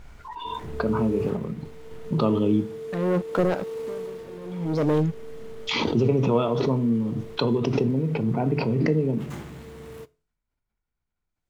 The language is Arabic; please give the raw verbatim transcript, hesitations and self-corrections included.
كان حاجة كده برضه موضوع الغريب. أيوة قرأت منهم زمان. إذا كانت هواية أصلا تاخد وقت كتير منك، كان عندك هوايات تانية جنب